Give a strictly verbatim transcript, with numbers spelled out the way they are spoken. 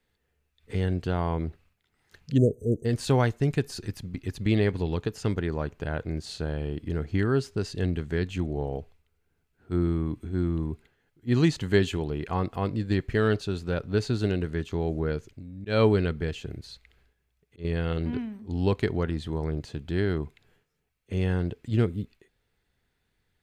And um, you know, and, and so I think it's it's b- it's being able to look at somebody like that and say, you know, here is this individual who who at least visually on on the appearances that this is an individual with no inhibitions, and Mm. look at what he's willing to do. And you know, y-